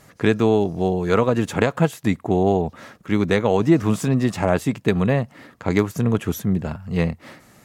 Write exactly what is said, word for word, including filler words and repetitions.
그래도 뭐 여러 가지로 절약할 수도 있고 그리고 내가 어디에 돈 쓰는지 잘 알 수 있기 때문에 가계부 쓰는 거 좋습니다. 예.